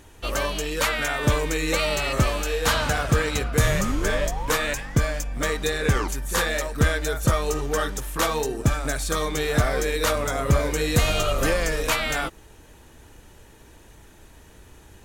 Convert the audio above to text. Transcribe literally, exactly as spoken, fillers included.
Roll me up, now roll me up. Now bring it back, back, back. Make that earth attack. Grab your toes, work the flow. Now show me how it go. Now roll me up. Yeah.